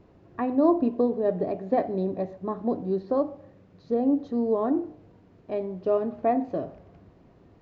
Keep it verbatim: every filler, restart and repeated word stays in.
I know people who have the exact name as Mahmood Yusof Zeng Shouyin and John Fraser